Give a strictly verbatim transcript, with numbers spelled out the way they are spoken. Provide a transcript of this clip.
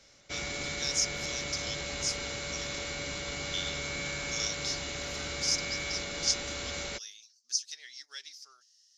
Mister Kenny, are you ready for